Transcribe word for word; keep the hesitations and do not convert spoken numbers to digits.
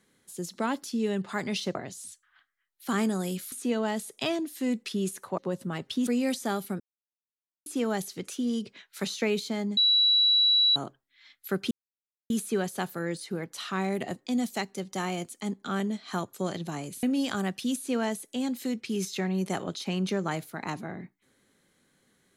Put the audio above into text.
This is brought to you in partnership with us. Finally, C O S and Food Peace Corp with My Peace. Free yourself from P C O S fatigue, frustration, for P C O S sufferers who are tired of ineffective diets and unhelpful advice. Join me on a P C O S and food peace journey that will change your life forever.